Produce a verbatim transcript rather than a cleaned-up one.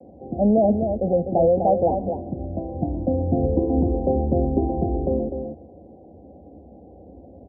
And this is inspired by Black.